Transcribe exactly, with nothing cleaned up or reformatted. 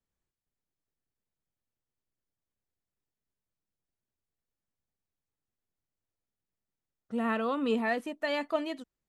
Claro, mi hija a ver si está allá escondida.